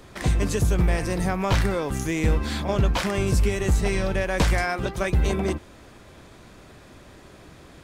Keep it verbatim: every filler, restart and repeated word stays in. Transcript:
And just imagine how my girl feel on the plane, scared as hell that I got look like Emmett.